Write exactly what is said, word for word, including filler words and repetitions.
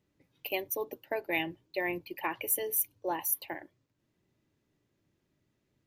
cancelled the program during Dukakis's last term.